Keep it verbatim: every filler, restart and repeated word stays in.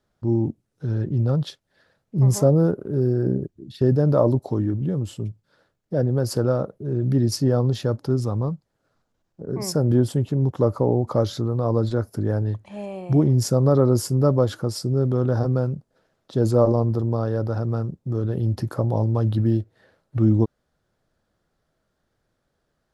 bu e, inanç Hı hı. insanı e, şeyden de alıkoyuyor biliyor musun? Yani mesela e, birisi yanlış yaptığı zaman e, Hı. sen diyorsun ki mutlaka o karşılığını alacaktır. Yani bu He. insanlar arasında başkasını böyle hemen cezalandırma ya da hemen böyle intikam alma gibi duygular